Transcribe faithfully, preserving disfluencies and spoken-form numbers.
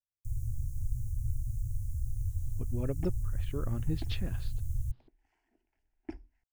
But what of the pressure on his chest?